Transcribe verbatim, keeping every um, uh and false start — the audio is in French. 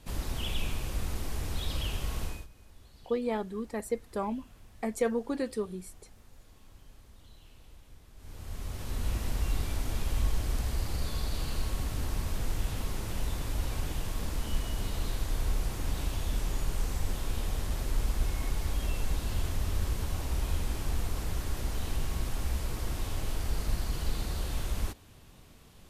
Bruyère d'août à septembre attire beaucoup de touristes.